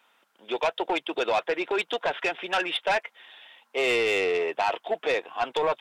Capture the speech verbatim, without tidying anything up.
jokatuko dituk edo ateriko dituk azken finalistak e, Darkupek antolatu